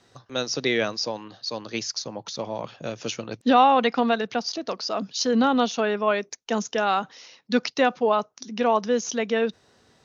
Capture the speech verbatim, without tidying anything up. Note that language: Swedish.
Men så det är ju en sån, sån risk som också har eh, försvunnit. Ja, och det kom väldigt plötsligt också. Kina annars har ju varit ganska duktiga på att gradvis lägga ut